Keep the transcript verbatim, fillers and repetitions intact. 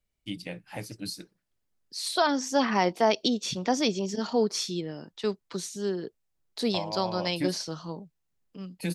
期间，还是不是？算是还在疫情，但是已经是后期了，就不是最严重的哦，那个就是时候。嗯，